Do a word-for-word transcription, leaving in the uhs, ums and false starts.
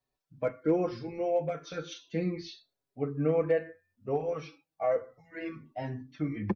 But those who know about such things would know that those are Urim and Thummim.